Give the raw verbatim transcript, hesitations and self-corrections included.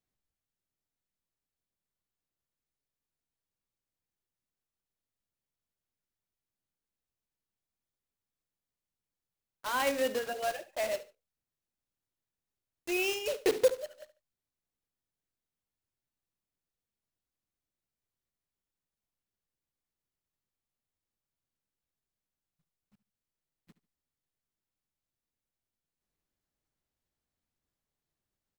Ai, meu Deus, agora eu quero. Sim!